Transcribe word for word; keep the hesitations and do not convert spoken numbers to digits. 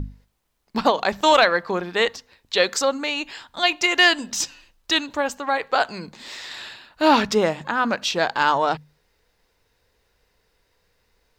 Well, I thought I recorded it. Joke's on me. I didn't. Didn't press the right button. Oh dear, amateur hour.